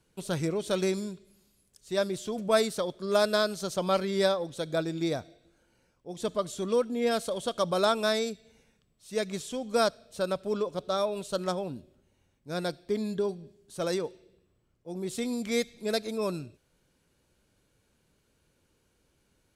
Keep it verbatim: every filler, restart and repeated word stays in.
sa Jerusalem, siya misubay sa utlanan sa Samaria ug sa Galilea. Ug sa pagsulod niya sa usa ka balangay, siya gisugat sa napulo ka taong sanlahon nga nagtindog sa layo. Ug misinggit nga nag-ingon,